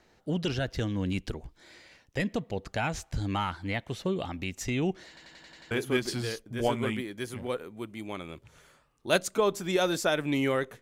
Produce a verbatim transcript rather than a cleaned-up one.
Udržateľnú Nitru. Tento podcast má nejakú svoju ambíciu. This would, this, be, this, would be, this is what would be one of them. Let's go to the other side of New York